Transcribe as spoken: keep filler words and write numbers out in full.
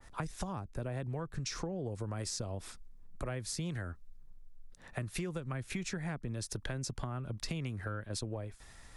I thought that I had more control over myself, but I have seen her, and feel that my future happiness depends upon obtaining her as a wife.